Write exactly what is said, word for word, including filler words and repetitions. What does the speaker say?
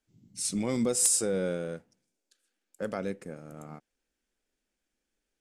بس المهم بس آه، عيب عليك يا